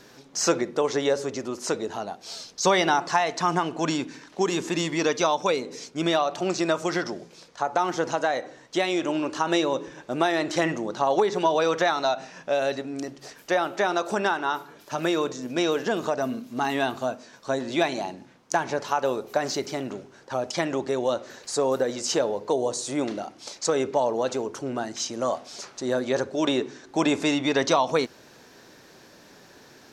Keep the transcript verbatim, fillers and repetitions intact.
赐给都是耶稣基督赐给他的。所以呢，他也常常鼓励鼓励腓立比的教会，你们要同心的服侍主。他当时他在监狱中，他没有埋怨天主，他为什么我有这样的呃这样这样的困难呢？他没有没有任何的埋怨和和怨言，但是他都感谢天主。他说天主给我所有的一切，我够我需用的。所以保罗就充满喜乐，这也也是鼓励鼓励腓立比的教会。